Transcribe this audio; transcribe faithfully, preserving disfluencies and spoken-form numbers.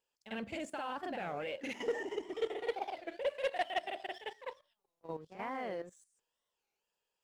and I'm pissed off about it. Oh, yes.